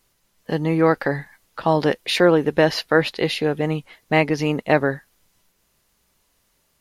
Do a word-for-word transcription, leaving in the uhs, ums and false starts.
"The New Yorker" called it "surely the best first issue of any magazine ever.